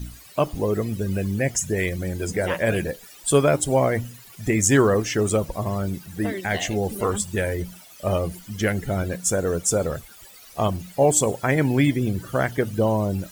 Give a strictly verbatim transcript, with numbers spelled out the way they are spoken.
upload them, then the next day Amanda's got to exactly. edit it. So that's why day zero shows up on the Thursday, actual first yeah. day of Gen Con, et cetera, et cetera. Um, also, I am leaving Crack of Dawn